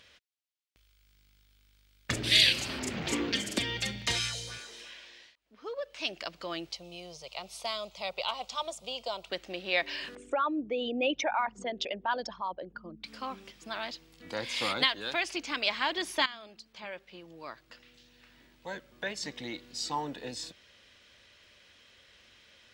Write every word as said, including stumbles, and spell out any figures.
Think of going to music and sound therapy. I have Thomas Vigant with me here from the Nature Arts Centre in Ballydehob in County Cork. Isn't that right? That's right. Now, yeah. Firstly, tell me, how does sound therapy work? Well, basically, sound is